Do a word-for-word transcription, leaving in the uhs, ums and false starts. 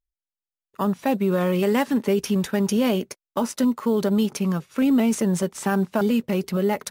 On February eleventh eighteen twenty-eight, Austin called a meeting of Freemasons at San Felipe to elect